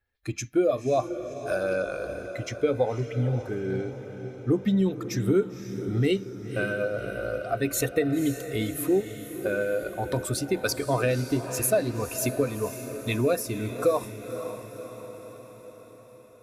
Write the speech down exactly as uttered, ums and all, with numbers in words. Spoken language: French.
que tu peux avoir, euh, que tu peux avoir l'opinion que, l'opinion que tu veux, mais euh, avec certaines limites. Et il faut, euh, en tant que société, parce qu'en réalité, c'est ça les lois. C'est quoi les lois? Les lois, c'est le corps